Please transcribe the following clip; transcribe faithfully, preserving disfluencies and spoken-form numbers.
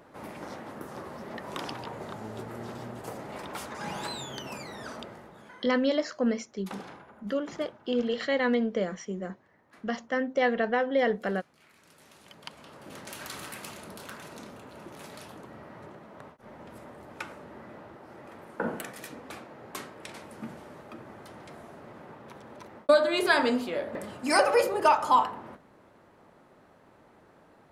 La miel es comestible, dulce y ligeramente ácida, bastante agradable al paladar. You're the reason I'm in here. You're the reason we got caught.